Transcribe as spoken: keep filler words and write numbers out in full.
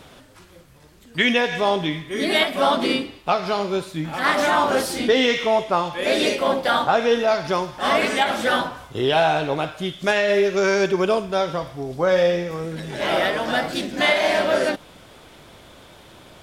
Lunettes vendues. Lunettes vendues. Argent reçu. Argent reçu. Payé comptant. Payé comptant. Avec l'argent. Avec l'argent. Et allons ma petite mère, tout me donne de l'argent pour boire. Et allons ma petite mère.